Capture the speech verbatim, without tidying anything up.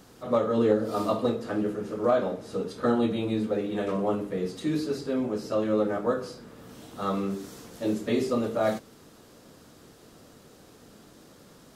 About earlier, um, uplink time differential arrival. So it's currently being used by the E nine one one phase two system with cellular networks. Um, and it's based on the fact